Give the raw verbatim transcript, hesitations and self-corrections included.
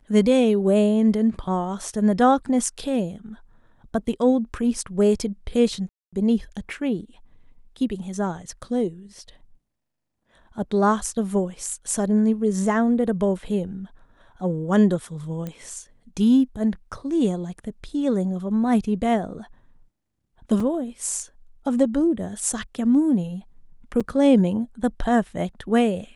The day waned and passed, and the darkness came, but the old priest waited patiently beneath a tree, keeping his eyes closed. At last a voice suddenly resounded above him, a wonderful voice, deep and clear like the pealing of a mighty bell. The voice of the Buddha Sakyamuni, proclaiming the perfect way.